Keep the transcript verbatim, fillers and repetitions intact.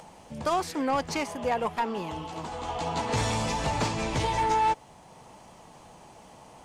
Dos noches de alojamiento.